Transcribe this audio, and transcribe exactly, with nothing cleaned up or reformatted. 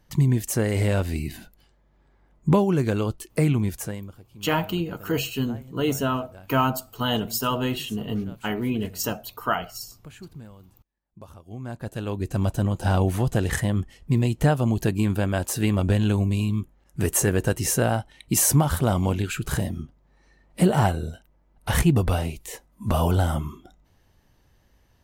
ממבצעי האביב. בואו לגלות אילו מבצעים מחכים. Jackie, a Christian, lays out God's plan of salvation and Irene accepts Christ. פשוט מאוד. בחרו מהקטלוג את המתנות האהובות עליכם ממיטב המותגים והמעצבים הבינלאומיים, וצוות הטיסה ישמח לעמוד לרשותכם. אל על, הכי בבית בעולם.